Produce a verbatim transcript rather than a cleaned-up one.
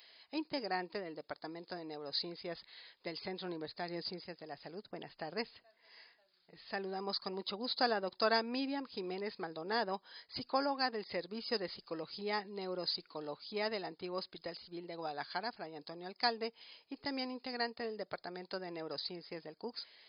e integrante del Departamento de Neurociencias del Centro Universitario de Ciencias de la Salud. Buenas tardes. Saludamos con mucho gusto a la doctora Miriam Jiménez Maldonado, psicóloga del Servicio de Psicología Neuropsicología del antiguo Hospital Civil de Guadalajara, Fray Antonio Alcalde, y también integrante del Departamento de Neurociencias del C U C S.